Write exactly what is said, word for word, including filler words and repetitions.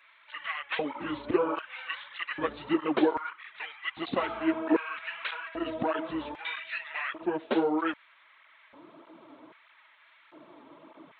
Tonight, this girl, listen to the message in the word. Don't let the sight be a blur. You heard this righteous word, you might prefer it.